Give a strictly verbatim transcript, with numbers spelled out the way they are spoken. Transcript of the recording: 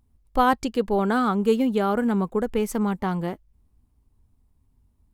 பார்ட்டிக்கு போனா அங்கேயும் யாரும் நம்ம கூட பேச மாட்டாங்க.